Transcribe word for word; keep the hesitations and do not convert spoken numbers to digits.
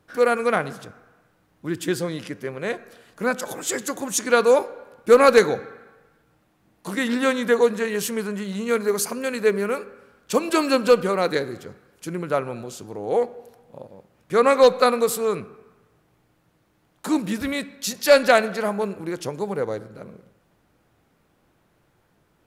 특별하는 건 아니죠. 우리 죄성이 있기 때문에. 그러나 조금씩 조금씩이라도 변화되고, 그게 일 년이 되고 이제 예수 믿은 지 이 년이 되고 삼 년이 되면은 점점 점점 변화돼야 되죠. 주님을 닮은 모습으로. 어, 변화가 없다는 것은 그 믿음이 진짜인지 아닌지를 한번 우리가 점검을 해봐야 된다는 거예요.